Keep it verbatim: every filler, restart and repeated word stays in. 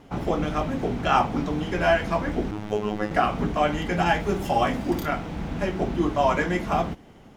คนนะครับให้ผมกราบคุณตรงนี้ก็ได้นะครับให้ผมผมลงไปกราบคุณตอนนี้ก็ได้เพื่อขอให้คุณนะให้ผมอยู่ต่อได้ไหมครับ